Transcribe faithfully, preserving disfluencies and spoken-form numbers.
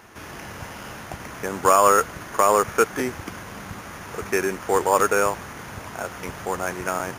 Again, Prowler, Prowler fifty, located in Fort Lauderdale, asking four ninety-nine.